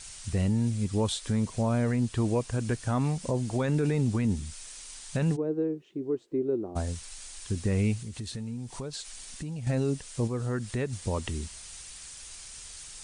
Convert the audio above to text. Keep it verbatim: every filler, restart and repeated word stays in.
Then it was to inquire into what had become of Gwendoline Wynn, and whether she were still alive. Today it is an inquest being held over her dead body.